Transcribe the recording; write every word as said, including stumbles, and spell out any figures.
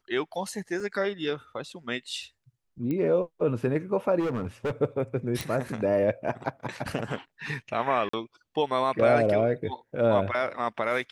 Eu com certeza cairia, facilmente. E eu, eu não sei nem o que que eu faria, mano. Não faço ideia. Tá maluco. Pô, mas uma parada que eu, Caraca. uma Ah, parada, uma parada